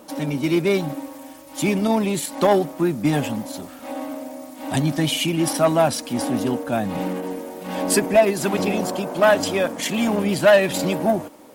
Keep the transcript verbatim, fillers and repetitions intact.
окнами деревень тянулись толпы беженцев. Они тащили салазки с узелками. Цепляясь за материнские платья, шли, увязая в снегу,